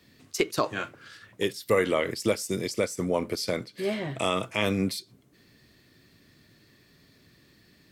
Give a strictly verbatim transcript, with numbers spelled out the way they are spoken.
tip top. Yeah, it's very low. It's less than it's less than one percent. Yeah, uh, and